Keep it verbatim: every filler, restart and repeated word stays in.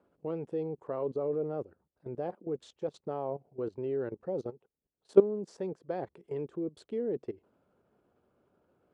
One thing crowds out another, and that which just now was near and present soon sinks back into obscurity.